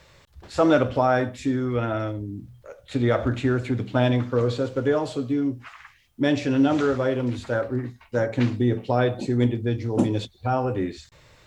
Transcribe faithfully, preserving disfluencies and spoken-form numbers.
some that apply to um, to the upper tier through the planning process, but they also do mention a number of items that re, that can be applied to individual municipalities.